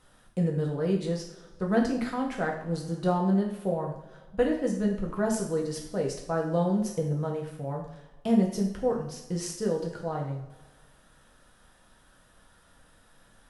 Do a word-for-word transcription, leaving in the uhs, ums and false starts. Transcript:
In the Middle Ages, the renting contract was the dominant form, but it has been progressively displaced by loans in the money form, and its importance is still declining.